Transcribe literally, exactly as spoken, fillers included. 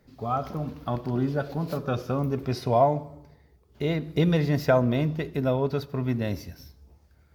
quatro. Autoriza a contratação de pessoal emergencialmente e dá outras providências.